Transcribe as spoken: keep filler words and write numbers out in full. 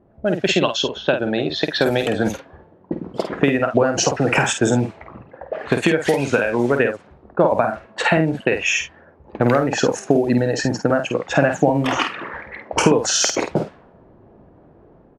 Only fishing like sort of seven metres, six, seven metres, and feeding that worm stock in the casters, and there's a few F ones there already. I've got about ten fish, and we're only sort of forty minutes into the match. We've got ten F ones plus